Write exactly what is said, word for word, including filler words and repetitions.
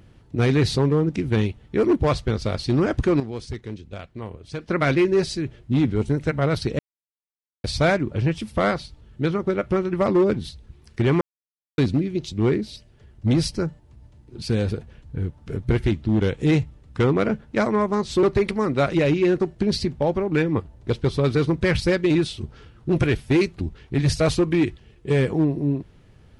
na eleição do ano que vem. Eu não posso pensar assim, não é porque eu não vou ser candidato, não. Eu sempre trabalhei nesse nível, eu tenho que trabalhar assim. É necessário, a gente faz. Mesma coisa da planta de valores. Criamos uma dois mil e vinte e dois, mista, prefeitura e Câmara, e ela não avançou, tem que mandar. E aí entra o principal problema, que as pessoas às vezes não percebem isso. Um prefeito, ele está sob é, um... um